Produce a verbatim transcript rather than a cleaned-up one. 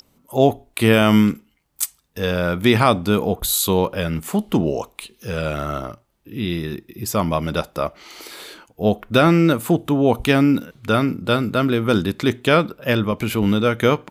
Och eh, eh, vi hade också en fotowalk eh, i, i samband med detta. Och den fotowalken, den, den, den blev väldigt lyckad. elva personer dök upp